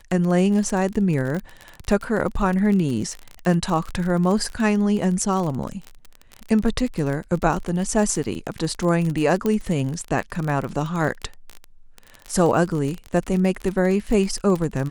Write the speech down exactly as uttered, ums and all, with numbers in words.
and laying aside the mirror, took her upon her knees and talked to her most kindly and solemnly, in particular about the necessity of destroying the ugly things that come out of the heart, so ugly that they make the very face over them